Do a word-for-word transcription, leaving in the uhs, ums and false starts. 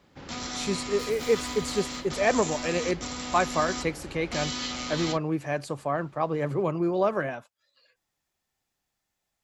She's it, it's it's just it's admirable, and it, it by far takes the cake on everyone we've had so far, and probably everyone we will ever have.